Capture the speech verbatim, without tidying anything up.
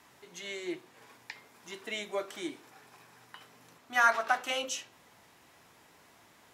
de, de trigo aqui. Minha água tá quente.